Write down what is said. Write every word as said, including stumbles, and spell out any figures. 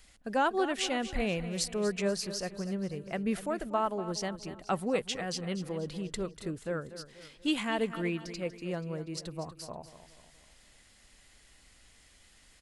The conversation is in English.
A goblet of champagne restored Joseph's equanimity, and before the bottle was emptied, of which, as an invalid, he took two-thirds, he had agreed to take the young ladies to Vauxhall.